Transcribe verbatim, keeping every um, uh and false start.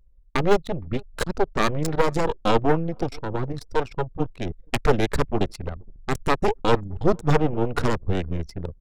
আমি একজন বিখ্যাত তামিল রাজার অবর্ণিত সমাধিস্থল সম্পর্কে একটা লেখা পড়েছিলাম আর তাতে অদ্ভুতভাবে মন খারাপ হয়ে গিয়েছিল।